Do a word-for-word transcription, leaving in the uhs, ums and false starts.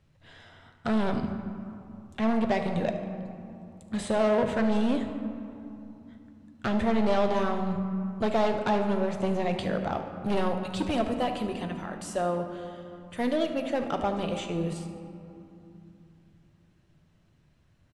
Um, I want to get back into it. So for me, I'm trying to nail down, like I, I have a number of things that I care about. You know, keeping up with that can be kind of hard. So trying to like make sure I'm up on my issues,